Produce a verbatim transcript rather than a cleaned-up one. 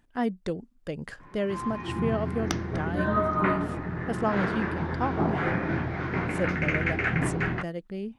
I don't think there is much fear of your dying of grief, as long as you can talk, man, said Marilla unsympathetically.